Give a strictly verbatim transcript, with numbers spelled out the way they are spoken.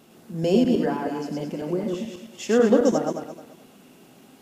Maybe Rowdy is making a wish. Sure look alike.